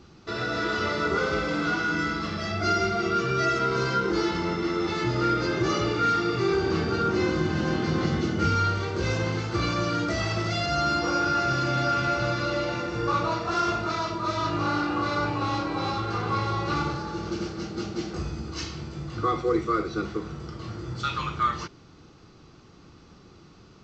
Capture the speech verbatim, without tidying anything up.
Car forty-five to Central. Central to car forty-five.